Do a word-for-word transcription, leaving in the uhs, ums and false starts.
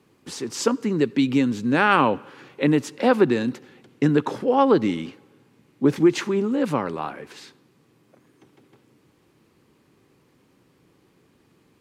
It's something that begins now, and it's evident in the quality with which we live our lives.